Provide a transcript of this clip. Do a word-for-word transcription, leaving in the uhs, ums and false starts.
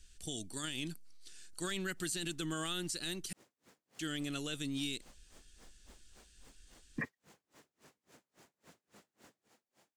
Paul Green. Green represented the Maroons and during an eleven-year